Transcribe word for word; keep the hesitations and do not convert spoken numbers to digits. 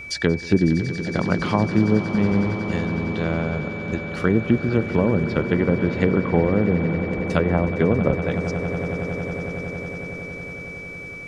Disco City. I got my coffee with me, and uh, the creative juices are flowing, so I figured I'd just hit record and tell you how I'm feeling about things.